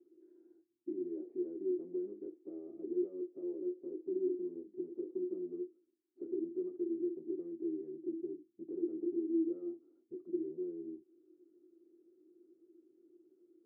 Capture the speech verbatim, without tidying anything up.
y vea que ha sido tan bueno que hasta ha llegado hasta ahora, hasta este libro que me, que me estás contando, o sea que es un tema que sigue completamente vigente y que es interesante que se siga escribiendo de eso.